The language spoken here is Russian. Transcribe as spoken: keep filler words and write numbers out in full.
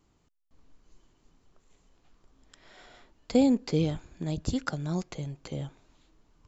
тнт найти канал тнт